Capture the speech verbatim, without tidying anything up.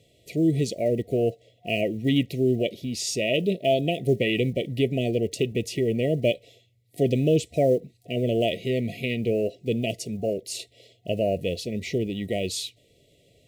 through his article, uh, read through what he said, uh, not verbatim, but give my little tidbits here and there. But for the most part, I want to let him handle the nuts and bolts of all of this. And I'm sure that you guys